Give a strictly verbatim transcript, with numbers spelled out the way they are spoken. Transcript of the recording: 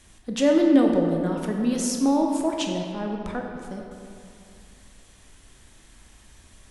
A German nobleman offered me a small fortune if I would part with it.